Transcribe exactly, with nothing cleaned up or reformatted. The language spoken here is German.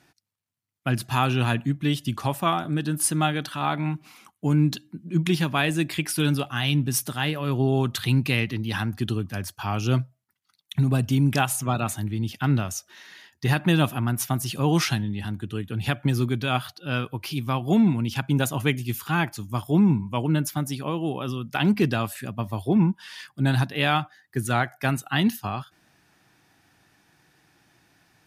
als Page halt üblich die Koffer mit ins Zimmer getragen. Und üblicherweise kriegst du dann so ein bis drei Euro Trinkgeld in die Hand gedrückt als Page. Nur bei dem Gast war das ein wenig anders. Der hat mir dann auf einmal einen zwanzig-Euro-Schein in die Hand gedrückt. Und ich habe mir so gedacht, äh, okay, warum? Und ich habe ihn das auch wirklich gefragt, so warum? Warum denn zwanzig Euro? Also danke dafür, aber warum? Und dann hat er gesagt, ganz einfach,